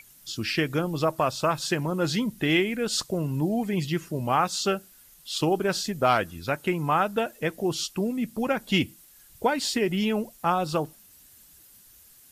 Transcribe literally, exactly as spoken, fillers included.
Chegamos a passar semanas inteiras com nuvens de fumaça sobre as cidades. A queimada é costume por aqui. Quais seriam as alternativas?